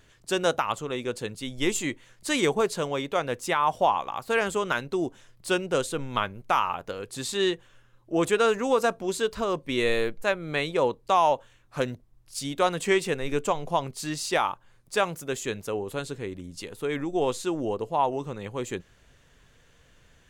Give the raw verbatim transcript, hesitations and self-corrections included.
真的打出了一个成绩，也许这也会成为一段的佳话啦。虽然说难度真的是蛮大的，只是我觉得如果在不是特别在没有到很极端的缺钱的一个状况之下，这样子的选择我算是可以理解。所以如果是我的话，我可能也会选